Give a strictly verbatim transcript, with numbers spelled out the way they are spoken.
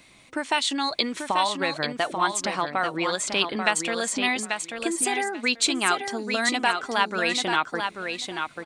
Professional in Fall River that wants to help our real estate investor listeners consider reaching out to learn about collaboration opportunities.